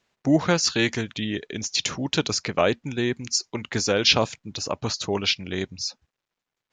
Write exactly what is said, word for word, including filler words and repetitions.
Buches regelt die Institute des geweihten Lebens und Gesellschaften des apostolischen Lebens.